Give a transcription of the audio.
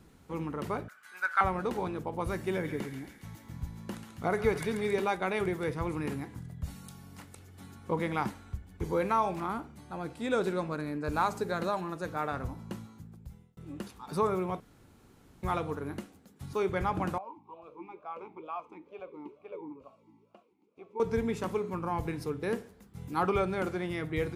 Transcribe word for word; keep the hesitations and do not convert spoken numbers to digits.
Open பண்ணுறப்ப இந்த காடை மட்டும் கொஞ்சம் பப்பாஸாக கீழே இறக்கி வச்சுருங்க. இறக்கி வச்சுட்டு மீதி எல்லா காடையும் இப்படி போய் ஷஃபிள் பண்ணிடுங்க. ஓகேங்களா? இப்போ என்ன ஆகும்னா நம்ம கீழே வச்சுருக்கோம் பாருங்கள், இந்த லாஸ்ட்டு கார்டு தான் அவங்க நினச்ச கார்டாக இருக்கும். ஸோ இப்படி மொத்தம் மேலே போட்டுருங்க. ஸோ இப்போ என்ன பண்ணிட்டோம், அவங்க சொன்ன கார்டு இப்போ லாஸ்ட்டாக கீழே கீழே கொண்டு வந்துட்டோம். இப்போது திரும்பி ஷஃபிள் பண்ணுறோம் அப்படின்னு சொல்லிட்டு நடுவில் இருந்து எடுத்து நீங்கள் இப்படி எடுத்து